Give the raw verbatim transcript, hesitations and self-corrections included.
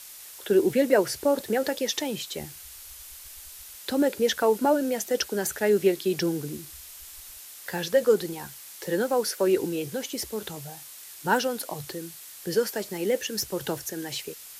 który uwielbiał sport, miał takie szczęście. Tomek mieszkał w małym miasteczku na skraju wielkiej dżungli. Każdego dnia trenował swoje umiejętności sportowe, marząc o tym, by zostać najlepszym sportowcem na świecie.